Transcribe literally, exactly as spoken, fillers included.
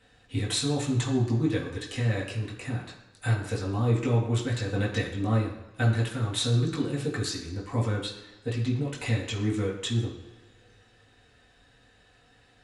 He had so often told the widow that care killed a cat, and that a live dog was better than a dead lion, and had found so little efficacy in the proverbs that he did not care to revert to them.